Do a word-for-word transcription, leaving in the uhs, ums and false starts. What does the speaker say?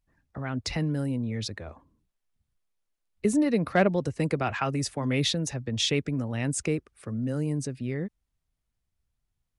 around ten million years ago. Isn't it incredible to think about how these formations have been shaping the landscape for millions of years?